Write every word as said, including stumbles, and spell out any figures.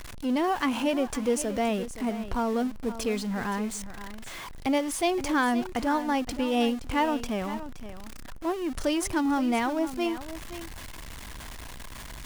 You know, I hated to disobey, added Paula, with tears in her eyes. And at the same time, I don't like to be a tattletale. Won't you please come home now with me?